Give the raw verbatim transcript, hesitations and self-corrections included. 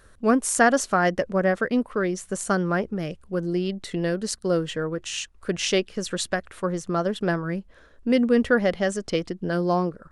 Once satisfied that whatever inquiries the son might make would lead to no disclosure which could shake his respect for his mother's memory, Midwinter had hesitated no longer.